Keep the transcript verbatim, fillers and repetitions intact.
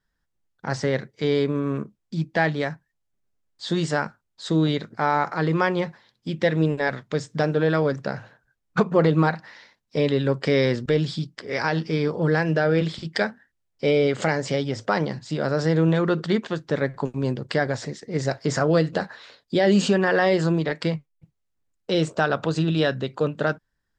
hacer em, Italia, Suiza, subir a Alemania y terminar pues dándole la vuelta por el mar, en lo que es Bélgica, eh, al- eh, Holanda, Bélgica, eh, Francia y España. Si vas a hacer un Eurotrip, pues te recomiendo que hagas es- esa, esa vuelta. Y adicional a eso, mira que está la posibilidad de contratar